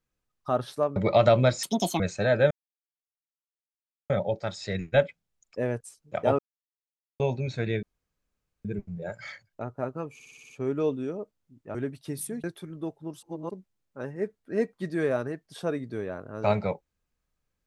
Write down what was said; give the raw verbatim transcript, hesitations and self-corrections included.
Karşılam Bu adamlar s- mesela değil mi? O tarz şeyler. Evet. Ya Ya, o olduğunu söyleyebilirim ya. ya kankam şöyle oluyor. Ya öyle bir kesiyor ki ne türlü dokunursa dokunalım. Yani hep hep gidiyor yani. Hep dışarı gidiyor yani. Hani Kanka